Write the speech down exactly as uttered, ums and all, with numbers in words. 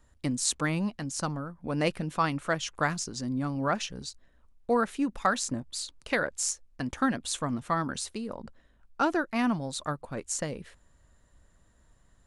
In spring and summer, when they can find fresh grasses and young rushes, or a few parsnips, carrots, and turnips from the farmer's field, other animals are quite safe.